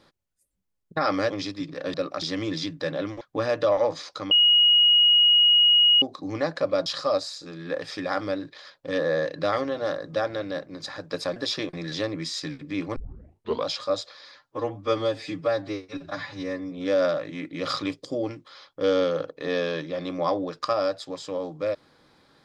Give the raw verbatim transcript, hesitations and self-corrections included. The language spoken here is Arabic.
نعم، هذا جديد أيضا جميل جدا الم... وهذا عرف كما هناك بعض الأشخاص في العمل. آه، دعونا دعنا نتحدث عن هذا الشيء من الجانب السلبي. هناك بعض الأشخاص ربما في بعض الأحيان ي- يخلقون آه، آه، يعني معوقات وصعوبات